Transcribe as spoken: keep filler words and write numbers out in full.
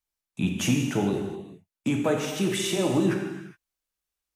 и титулы, и почти все высшие.